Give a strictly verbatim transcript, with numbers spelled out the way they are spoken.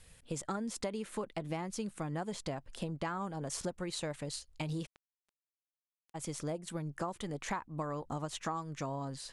His unsteady foot advancing for another step came down on a slippery surface, and he as his legs were engulfed in the trap burrow of a strong jaws.